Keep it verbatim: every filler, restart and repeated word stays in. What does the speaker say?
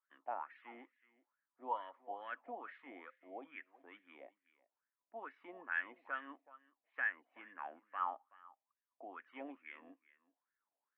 大师，若佛住世无一此也。不心难生，善心难发。故经云：